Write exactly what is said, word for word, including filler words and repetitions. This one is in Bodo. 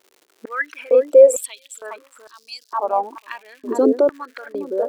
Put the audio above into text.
वर्ल्ड हेरिटेज साइटफोर आमेर खरं आरो जन्तर मन्तरनिबो